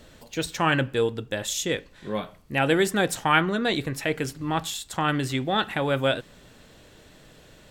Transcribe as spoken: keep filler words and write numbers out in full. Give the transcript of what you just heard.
just trying to build the best ship. Right. Now, there is no time limit. You can take as much time as you want. However,